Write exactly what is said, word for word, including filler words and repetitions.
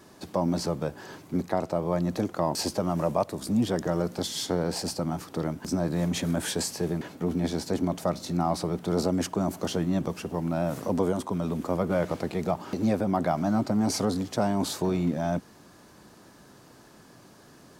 pomysł, aby karta była nie tylko systemem rabatów, zniżek, ale też systemem, w którym znajdujemy się my wszyscy. Więc również jesteśmy otwarci na osoby, które zamieszkują w Koszalinie, bo przypomnę, obowiązku meldunkowego jako takiego nie wymagamy, natomiast rozliczają swój